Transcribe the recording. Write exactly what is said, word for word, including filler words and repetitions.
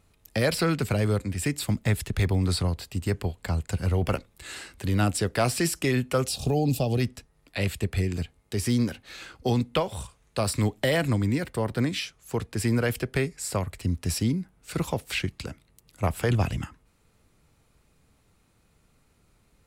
Er soll den frei werdenden Sitz vom F D P-Bundesrat Didier Burkhalter erobern. Der Ignazio Cassis gilt als Kronfavorit, FDPler, Tessiner. Und doch, dass nur er nominiert worden ist für die Tessiner F D P, sorgt im Tessin für Kopfschütteln. Raphael Wallimann.